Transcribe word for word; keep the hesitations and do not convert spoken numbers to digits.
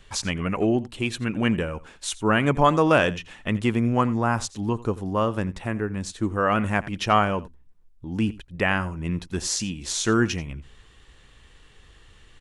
fastening of an old casement window, sprang upon the ledge, and giving one last look of love and tenderness to her unhappy child, leaped down into the sea, surging and